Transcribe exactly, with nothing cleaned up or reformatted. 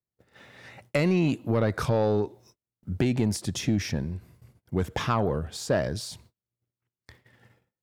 Any, what I call, big institution with power says,